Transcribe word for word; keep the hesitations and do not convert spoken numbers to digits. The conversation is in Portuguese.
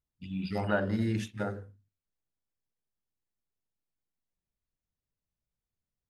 de jornalista.